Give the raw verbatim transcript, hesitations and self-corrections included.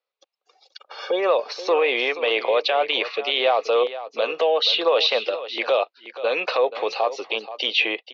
菲洛是位于美国加利福尼亚州门多西诺县的一个人口普查指定地区。